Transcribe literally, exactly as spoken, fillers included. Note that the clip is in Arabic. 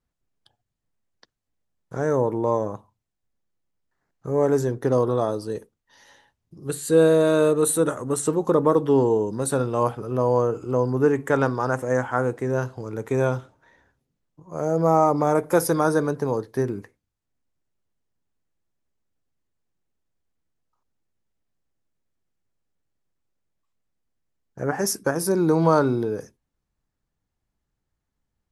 ايوه والله. هو لازم كده والله العظيم. بس بس بس بكره برضو مثلا لو إحنا- لو لو المدير اتكلم معانا في اي حاجه كده ولا كده، ما ما ركزت معاه زي ما انت ما قلت لي. انا بحس بحس اللي هما ال...